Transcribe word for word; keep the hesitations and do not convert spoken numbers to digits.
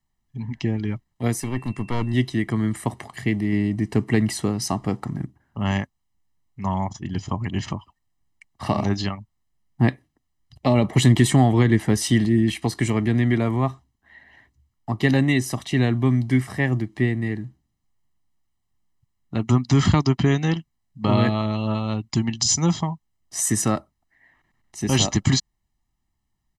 Une galère. Ouais, c'est vrai qu'on peut pas nier qu'il est quand même fort pour créer des, des top lines qui soient sympas quand même. Ouais, non, il est fort, il est fort. Rien à Ah, dire. ouais. Alors la prochaine question, en vrai, elle est facile et je pense que j'aurais bien aimé la voir. En quelle année est sorti l'album Deux frères de P N L? L'album Deux frères de P N L? Ouais, Bah, deux mille dix-neuf, hein. c'est ça, c'est Ouais, ça. j'étais plus